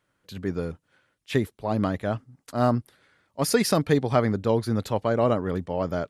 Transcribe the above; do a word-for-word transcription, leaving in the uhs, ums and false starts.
to be the chief playmaker. Um, I see some people having the Dogs in the top eight. I don't really buy that.